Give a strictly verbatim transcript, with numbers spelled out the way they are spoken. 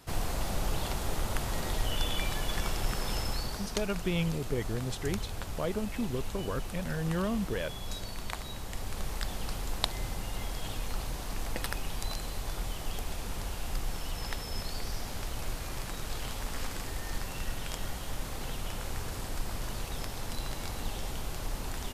Instead of being a beggar in the streets, why don't you look for work and earn your own bread?